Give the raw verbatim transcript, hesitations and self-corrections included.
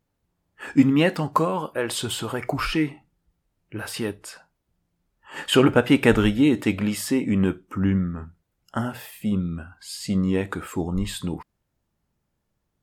Une miette encore, elle se serait couchée, l'assiette. Sur le papier quadrillé était glissée une plume, infime signet que fournissent nos